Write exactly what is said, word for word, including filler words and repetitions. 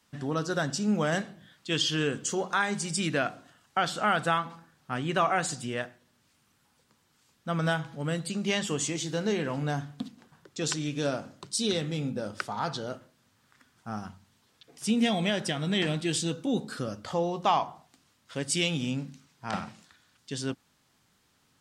读了这段经文，就是出埃及记的二十二章啊一到二十节。那么呢，我们今天所学习的内容呢，就是一个诫命的法则啊。今天我们要讲的内容就是不可偷盗和奸淫啊，就是